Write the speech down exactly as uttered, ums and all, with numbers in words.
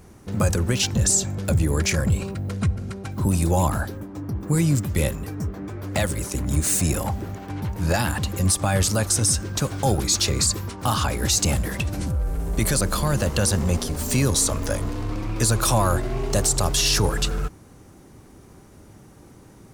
by the richness of your journey. Who you are, where you've been, everything you feel. That inspires Lexus to always chase a higher standard. Because a car that doesn't make you feel something is a car that stops short